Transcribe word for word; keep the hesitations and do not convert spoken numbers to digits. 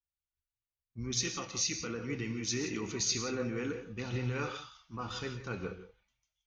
Le musée participe à la Nuit des musées et au festival annuel Berliner Märchentage.